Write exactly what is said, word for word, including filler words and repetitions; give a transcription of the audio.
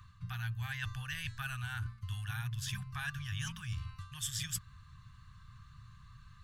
Paraguai, Aporé e Paraná, Dourados, Rio Pardo e Anhanduí. Nossos rios